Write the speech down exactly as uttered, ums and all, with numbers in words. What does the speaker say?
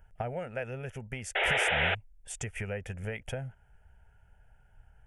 I won't let the little beast kiss me, stipulated Victor.